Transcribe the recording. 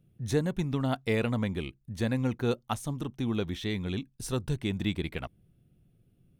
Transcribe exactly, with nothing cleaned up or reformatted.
ജനപിന്തുണ ഏറണമെങ്കിൽ ജനങ്ങൾക്ക് അസംതൃപ്തിയുള്ള വിഷയങ്ങളിൽ ശ്രദ്ധ കേന്ദ്രീകരിക്കണം